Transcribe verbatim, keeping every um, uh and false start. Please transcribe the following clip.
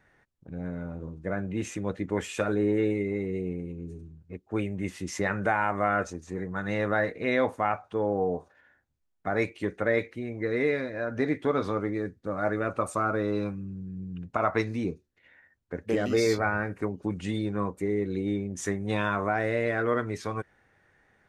eh, grandissimo tipo chalet, e quindi ci si andava, ci si rimaneva e, e ho fatto parecchio trekking e addirittura sono arri- arrivato a fare mm, parapendio perché aveva Bellissimo. anche un cugino che li insegnava e allora mi sono